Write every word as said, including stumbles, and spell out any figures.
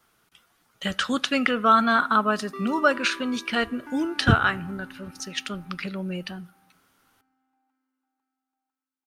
Der Totwinkelwarner arbeitet nur bei Geschwindigkeiten unter hundertfünfzig Stundenkilometern.